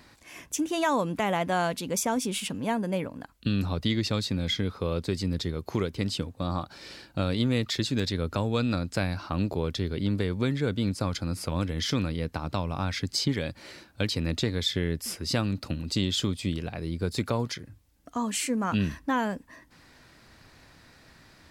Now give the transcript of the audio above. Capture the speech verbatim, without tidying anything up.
今天要我们带来的这个消息是什么样的内容呢？嗯，好，第一个消息呢是和最近的这个酷热天气有关哈。呃，因为持续的这个高温呢，在韩国这个因为温热病造成的死亡人数呢也达到了二十七人，而且呢这个是此项统计数据以来的一个最高值。哦，是吗？嗯，那